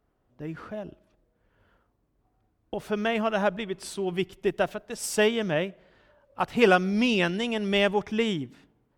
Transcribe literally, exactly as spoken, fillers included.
dig själv. Och för mig har det här blivit så viktigt därför att det säger mig att hela meningen med vårt liv